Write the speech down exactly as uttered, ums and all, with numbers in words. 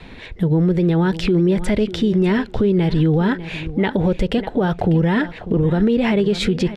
Naguo muthenya wa kiumia tariki inya kwina riũa na uhotekeku wa kuura urugamire hari gicunji